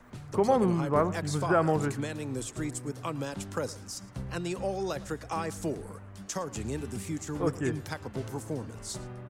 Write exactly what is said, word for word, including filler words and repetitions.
Comment nous, nous faisait à manger? Commanding the streets with unmatched presence, and the all-electric i four, charging into the future with okay. impeccable performance.